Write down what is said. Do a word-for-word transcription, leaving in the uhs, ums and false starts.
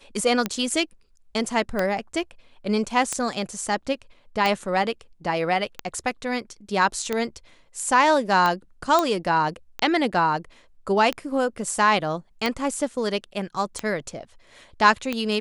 is analgesic, antipyrectic, an intestinal antiseptic, diaphoretic, diuretic, expectorant, deobstruent, sialagogue, cholagogue, emmenagogue, glycococcidal, antisyphilitic, and alterative. Doctor, you may